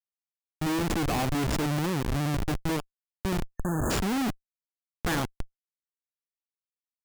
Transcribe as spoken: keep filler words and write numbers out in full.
answer is obviously no.